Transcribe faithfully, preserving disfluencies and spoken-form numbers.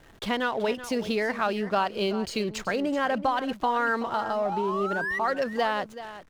Cannot wait to hear how you got into training at a body farm uh, or being even a part of that.